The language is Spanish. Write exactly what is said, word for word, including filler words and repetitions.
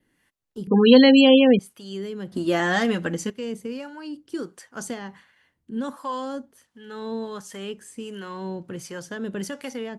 Y como yo la vi a ella vestida y maquillada, y me pareció que se veía muy cute. O sea, no hot, no sexy, no preciosa. Me pareció que se veía